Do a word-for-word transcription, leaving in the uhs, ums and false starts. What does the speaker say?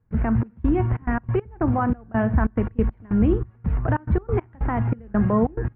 កម្ពុជាថាពានរង្វាន់ Nobel សន្តិភាពឆ្នាំនេះផ្ដល់ជូនអ្នកកាសែតជាលើកដំបូង